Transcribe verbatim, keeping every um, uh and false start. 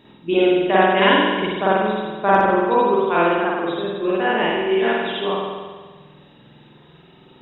Bien bitartean, esparruko burujabetza prozesuetan ari dira asko.